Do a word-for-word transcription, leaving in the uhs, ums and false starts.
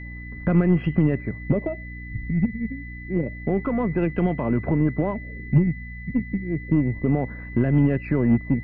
ta magnifique miniature. D'accord. On commence directement par le premier point. C'est justement la miniature utile